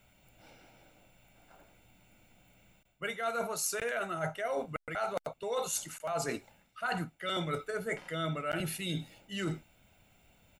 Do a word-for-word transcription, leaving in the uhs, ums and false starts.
Obrigado a você, Ana Raquel. Obrigado a todos que fazem Rádio Câmara, T V Câmara, enfim, YouTube.